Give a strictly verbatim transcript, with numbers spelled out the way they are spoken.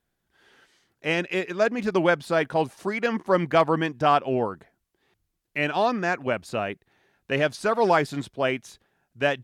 And it led me to the website called freedom from government dot org. And on that website, they have several license plates that